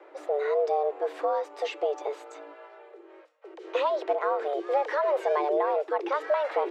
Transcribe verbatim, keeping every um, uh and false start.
Handeln, bevor es zu spät ist. Hey, ich bin Auri. Willkommen zu meinem neuen Podcast Minecraft.